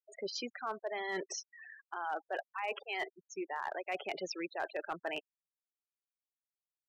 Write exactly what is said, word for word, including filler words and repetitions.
because she's confident, uh, but I can't do that. Like, I can't just reach out to a company.